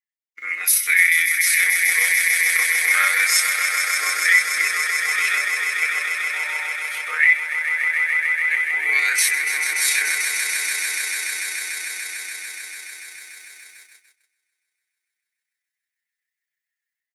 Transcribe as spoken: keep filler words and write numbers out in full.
No estoy seguro. Una vez lo leí en algún lado, pero no estoy seguro de su pronunciación.